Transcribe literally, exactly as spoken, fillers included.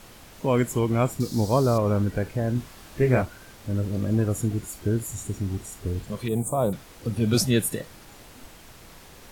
vorgezogen hast mit dem Roller oder mit der Cam. Digga, wenn das am Ende das ein gutes Bild ist, ist das ein gutes Bild. Auf jeden Fall. Und wir müssen jetzt